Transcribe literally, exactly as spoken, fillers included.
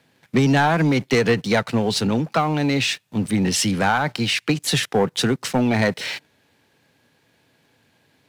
Wie er mit dieser Diagnose umgegangen ist und wie er seinen Weg in Spitzensport zurückgefunden hat,